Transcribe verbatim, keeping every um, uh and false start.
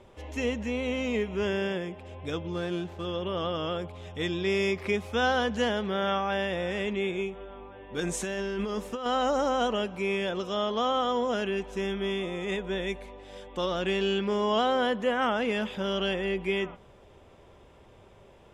تديبك قبل الفراق اللي كفى دمع عيني، بنسى المفارق يا الغلا وارتمي بك، طار الموادع يحرق